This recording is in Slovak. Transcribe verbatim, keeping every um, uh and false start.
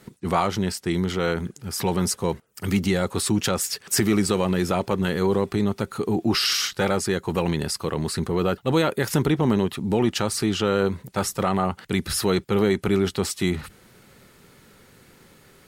vážne s tým, že Slovensko vidia ako súčasť civilizovanej západnej Európy, no tak už teraz je ako veľmi neskoro, musím povedať. Lebo ja, ja chcem pripomenúť, boli časy, že tá strana pri svojej prvej príležitosti